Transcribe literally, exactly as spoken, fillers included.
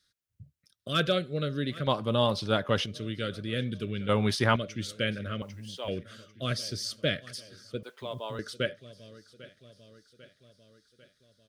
I don't want to really come up with an answer to that question until we go to the end of the window and we see how much we spent and how much we've sold. I suspect that the club are expect.